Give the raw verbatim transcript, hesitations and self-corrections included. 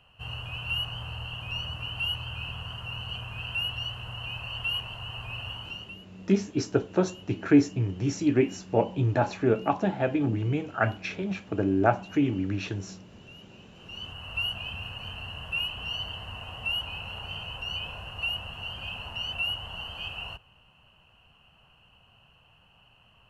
This is the first decrease in D C rates for industrial after having remained unchanged for the last three revisions.